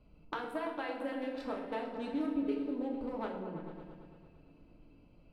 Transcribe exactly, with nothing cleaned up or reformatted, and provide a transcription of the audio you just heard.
আজারবাইজানের সরকার ভিডিওটি দেখে মুগ্ধ হয়নি।